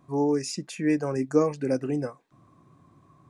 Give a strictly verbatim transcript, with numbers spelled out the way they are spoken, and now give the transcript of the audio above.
Vaux est situé dans les gorges de la Drina.